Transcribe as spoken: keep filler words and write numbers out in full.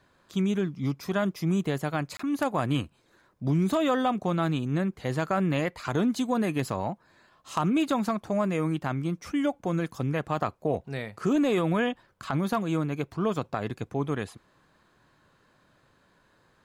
기밀을 유출한 주미 대사관 참사관이 문서 열람 권한이 있는 대사관 내의 다른 직원에게서 한미 정상통화 내용이 담긴 출력본을 건네받았고 네. 그 내용을 강효상 의원에게 불러줬다 이렇게 보도를 했습니다.